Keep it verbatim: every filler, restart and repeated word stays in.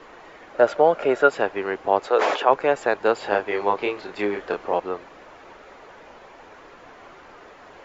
As more cases have been reported, childcare centres have been working to deal with the problem.